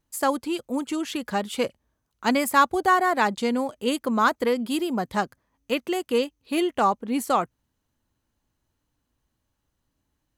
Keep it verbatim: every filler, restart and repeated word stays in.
સૌથી ઊંચું શિખર છે અને સાપુતારા રાજ્યનું એકમાત્ર ગિરિમથક એટલે કે હિલટોપ રિસોર્ટ.